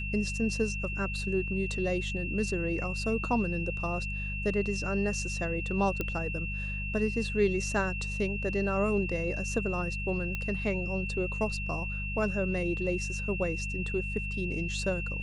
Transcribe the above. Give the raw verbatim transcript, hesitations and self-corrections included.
Instances of absolute mutilation and misery are so common in the past that it is unnecessary to multiply them, but it is really sad to think that in our own day a civilized woman can hang onto a crossbar while her maid laces her waist into a fifteen-inch circle.